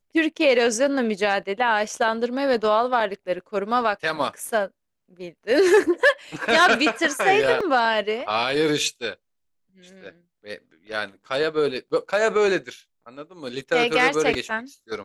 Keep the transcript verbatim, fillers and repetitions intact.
Türkiye Erozyonla Mücadele, Ağaçlandırma ve Doğal Varlıkları Koruma Vakfı'nın Tema. kısa bildin. Ya Ya bitirseydin bari. hayır işte. İşte Hmm. ve yani Kaya böyle Kaya böyledir. Anladın mı? Şey Literatüre böyle geçmek gerçekten istiyorum.